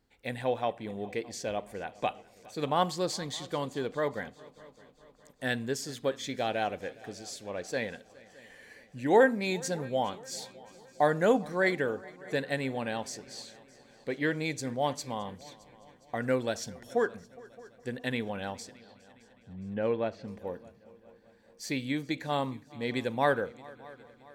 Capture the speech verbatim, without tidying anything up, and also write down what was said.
and he'll help you, and we'll get you set up for that. But, so the mom's listening, she's going through the program. And this is what she got out of it, because this is what I say in it. Your needs and wants are no greater than anyone else's. But your needs and wants, moms, are no less important than anyone else's. No less important. See, you've become maybe the martyr